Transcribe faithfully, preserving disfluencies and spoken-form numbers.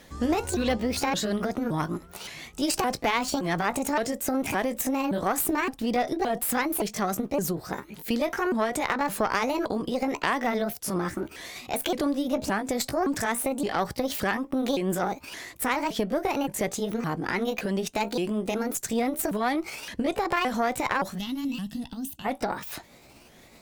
Mit Jule Büchler, schönen guten Morgen. Die Stadt Berching erwartet heute zum traditionellen Rossmarkt wieder über zwanzigtausend Besucher. Viele kommen heute aber vor allem, um ihren Ärger Luft zu machen. Es geht um die geplante Stromtrasse, die auch durch Franken gehen soll. Zahlreiche Bürgerinitiativen haben angekündigt, dagegen demonstrieren zu wollen. Mit dabei heute auch Werner Merkel aus Altdorf.